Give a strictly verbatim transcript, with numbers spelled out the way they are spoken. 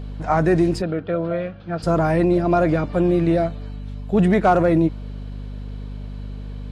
आधे दिन से बैठे हुए यहाँ सर आए नहीं, हमारा ज्ञापन नहीं लिया, कुछ भी कार्रवाई नहीं।